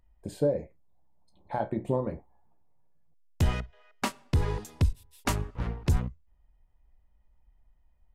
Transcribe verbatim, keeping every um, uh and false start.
to say. Happy plumbing.